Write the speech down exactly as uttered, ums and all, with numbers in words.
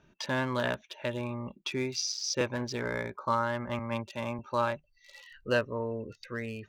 turn left heading two seven zero, climb and maintain flight level three